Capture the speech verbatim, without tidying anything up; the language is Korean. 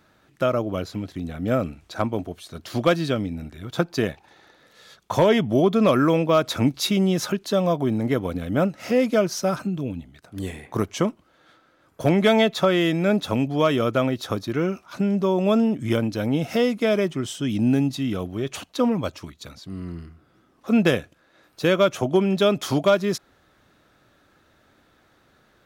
있다라고 말씀을 드리냐면 자 한번 봅시다. 두 가지 점이 있는데요. 첫째, 거의 모든 언론과 정치인이 설정하고 있는 게 뭐냐면 해결사 한동훈입니다. 예. 그렇죠? 공경에 처해 있는 정부와 여당의 처지를 한동훈 위원장이 해결해 줄 수 있는지 여부에 초점을 맞추고 있지 않습니까? 그런데 음. 제가 조금 전 두 가지